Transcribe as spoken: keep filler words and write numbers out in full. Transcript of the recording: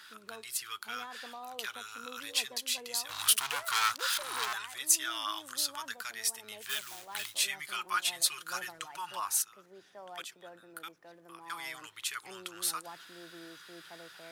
Gândiți-vă că chiar recent citisem un studiu că Elveția au vrut să vadă care este nivelul glicemic al pacienților care după masă, după ce mănâncă, aveau ei un obicei acolo într-un sat,